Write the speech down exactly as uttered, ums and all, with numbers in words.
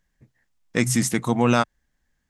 Existe como la